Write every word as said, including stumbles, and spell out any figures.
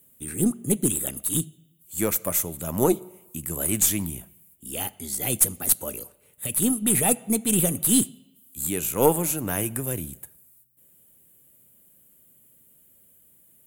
Бежим на перегонки. Еж пошел домой и говорит жене: я с зайцем поспорил. Хотим бежать на перегонки. Ежова жена и говорит: